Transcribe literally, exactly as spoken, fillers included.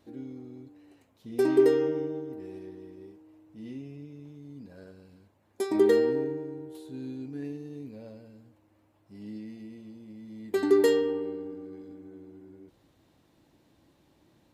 るきれいな娘がいる。